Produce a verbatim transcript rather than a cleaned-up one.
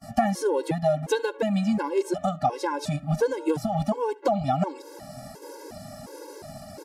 但是我觉得真的被民进党一直恶搞下去，我真的有时候我都会动摇那种